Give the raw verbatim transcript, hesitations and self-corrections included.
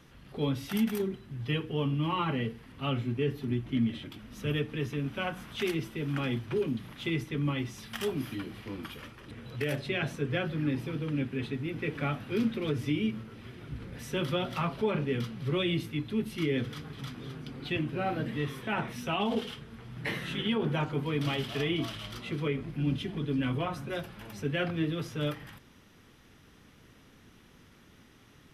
Consiliul de Onoare al județului Timiș. Să reprezentați ce este mai bun, ce este mai sfânt. De aceea să dea Dumnezeu, domnule președinte, ca într-o zi să vă acorde vreo instituție centrală de stat sau și eu, dacă voi mai trăi și voi munci cu dumneavoastră, să dea Dumnezeu să